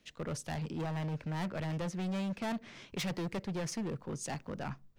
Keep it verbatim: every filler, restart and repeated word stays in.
korosztály jelenik meg a rendezvényeinken, és hát őket ugye a szülők hozzák oda.